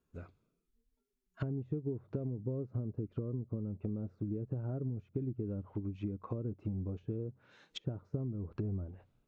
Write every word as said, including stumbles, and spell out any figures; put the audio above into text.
همیشه گفتم و باز هم تکرار میکنم که مسئولیت هر مشکلی که در خروجی کار تیم باشه شخصا به عهده منه.